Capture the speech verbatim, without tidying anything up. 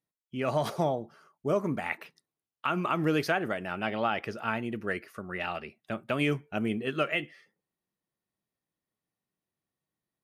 Yo, welcome back. I'm I'm really excited right now. I'm not gonna lie, because I need a break from reality. Don't don't you? I mean, it, look, and